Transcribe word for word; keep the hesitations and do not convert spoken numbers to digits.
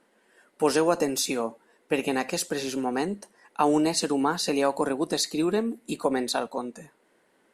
Poseu atenció, perquè en aquest precís moment a un ésser humà se li ha ocorregut escriure'm i començar el conte.